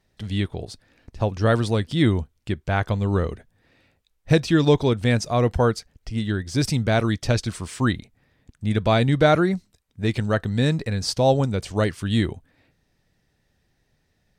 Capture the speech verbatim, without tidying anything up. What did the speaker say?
vehicles to help drivers like you get back on the road. Head to your local Advance Auto Parts to get your existing battery tested for free. Need to buy a new battery? They can recommend and install one that's right for you.